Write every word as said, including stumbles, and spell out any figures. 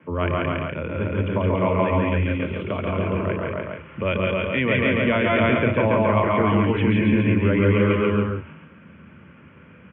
Right, right, right. Uh, that's probably what all the names have got down, right, right, right. But, but anyway, guys, I think that's all I've got for you. Tune in to the regular